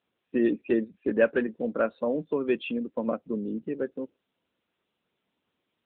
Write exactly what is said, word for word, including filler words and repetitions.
se, se, se der para ele comprar só um sorvetinho do formato do Mickey, vai ser um